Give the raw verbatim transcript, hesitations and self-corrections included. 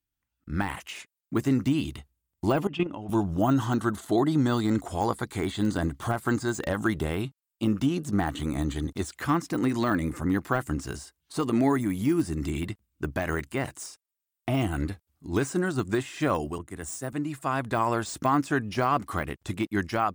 Match with Indeed. Leveraging over one hundred forty million qualifications and preferences every day, Indeed's matching engine is constantly learning from your preferences. So the more you use Indeed, the better it gets. And listeners of this show will get a seventy-five dollars sponsored job credit to get your job